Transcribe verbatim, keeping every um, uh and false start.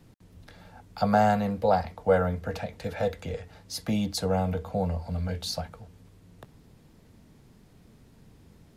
A man in black wearing protective headgear speeds around a corner on a motorcycle.